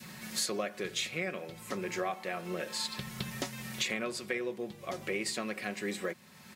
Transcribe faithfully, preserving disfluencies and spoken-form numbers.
Select a channel from the drop-down list. Channels available are based on the country's regulation.